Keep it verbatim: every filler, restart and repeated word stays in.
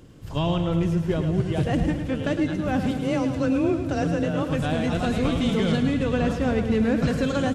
Frauen noch nicht so viel amour. Ça ne peut pas du tout arriver entre nous, très honnêtement, parce que les trois autres, ils n'ont jamais eu de relation avec les meufs. La seule relation